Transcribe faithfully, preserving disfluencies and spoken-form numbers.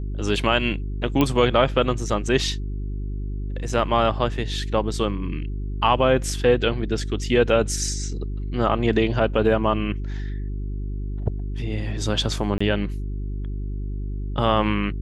Also ich meine, eine gute Work-Life-Balance ist an sich, ich sag mal, häufig, glaube ich, so im Arbeitsfeld irgendwie diskutiert als eine Angelegenheit, bei der man, wie, wie soll ich das formulieren? Ähm,